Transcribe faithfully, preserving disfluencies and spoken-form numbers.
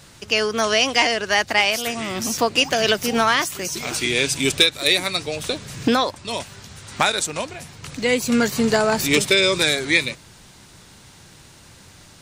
Que uno venga, ¿verdad? A traerle un poquito de lo que uno hace. Así es. ¿Y usted, ellas andan con usted? No. No. ¿Madre, su nombre? Daisy Marcinda Vázquez. ¿Y usted de dónde viene?